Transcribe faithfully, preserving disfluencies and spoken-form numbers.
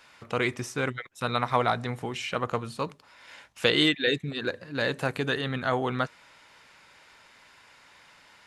طريقة السيرف مثلا اللي انا احاول اعدي من فوق الشبكة بالظبط. فايه لقيتني لقيتها كده ايه من اول